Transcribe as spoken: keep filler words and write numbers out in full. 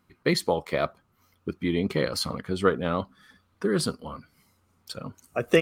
baseball cap with Beauty and Chaos on it, because right now there isn't one. So I think